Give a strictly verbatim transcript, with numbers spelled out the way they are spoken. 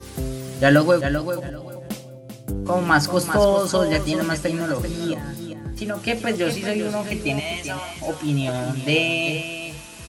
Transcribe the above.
Ya los juegos, ya los juegos como más costosos, ya tienen más tecnología. Sino que pues yo sí soy uno que tiene esa opinión de